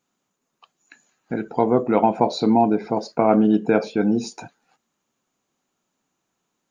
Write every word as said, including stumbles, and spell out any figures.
Elle provoque le renforcement des forces paramilitaires sionistes.